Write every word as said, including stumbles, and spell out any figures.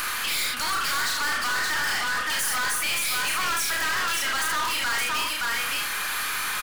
दूरभाष पर वार्ता कर स्वास्थ्य एवं अस्पताल की व्यवस्थाओं के बारे में